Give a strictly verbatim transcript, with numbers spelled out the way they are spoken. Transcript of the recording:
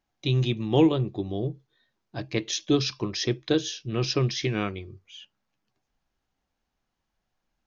Tinguin molt en comú, aquests dos conceptes no són sinònims.